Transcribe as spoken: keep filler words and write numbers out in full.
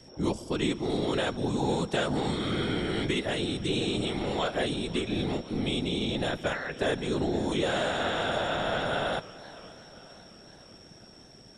يخربون بيوتهم بأيديهم وأيدي المؤمنين فاعتبروا يا